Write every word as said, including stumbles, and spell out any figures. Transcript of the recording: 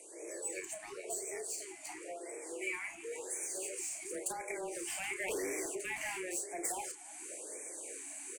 We're talking about the playground. The playground is a